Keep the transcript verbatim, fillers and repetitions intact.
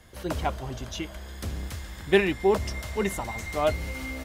संख्या पहुंची। Bureau report Odisha Bhaskar.